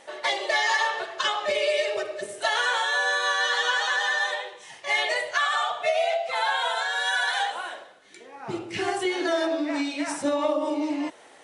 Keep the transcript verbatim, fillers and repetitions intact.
And never I'll be with the sun. And it's all because, because he loved me so.